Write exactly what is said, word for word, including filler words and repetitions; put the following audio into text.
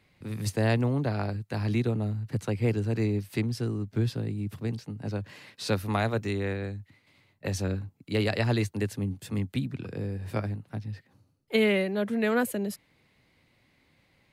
Hvis der er nogen, der, der har lidt under patriarkatet, så er det femsædede bøsser i provinsen. Altså, så for mig var det... Øh, altså, jeg, jeg, jeg har læst den lidt som en, som en bibel øh, førhen, faktisk. Øh, når du nævner Sanne